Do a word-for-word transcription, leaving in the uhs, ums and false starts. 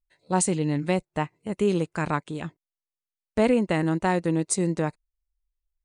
lasillinen vettä ja tillikka rakia. Perinteen on täytynyt syntyä.